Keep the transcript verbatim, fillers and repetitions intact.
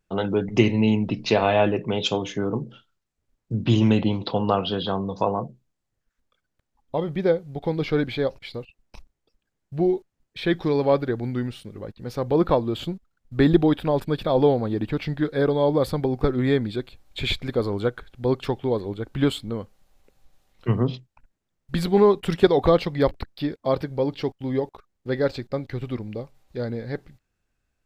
Hani böyle derine indikçe hayal etmeye çalışıyorum. Bilmediğim tonlarca canlı falan. Abi bir de bu konuda şöyle bir şey yapmışlar. Bu şey kuralı vardır ya, bunu duymuşsundur belki. Mesela balık avlıyorsun. Belli boyutun altındakini avlamaman gerekiyor. Çünkü eğer onu avlarsan balıklar üreyemeyecek. Çeşitlilik azalacak. Balık çokluğu azalacak. Biliyorsun değil mi? Hı hı. Biz bunu Türkiye'de o kadar çok yaptık ki artık balık çokluğu yok ve gerçekten kötü durumda. Yani hep